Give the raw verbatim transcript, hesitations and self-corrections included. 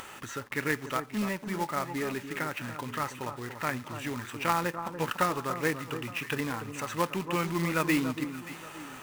che reputa inequivocabile l'efficacia nel contrasto alla povertà e inclusione sociale apportato dal reddito di cittadinanza, soprattutto nel duemilaventi.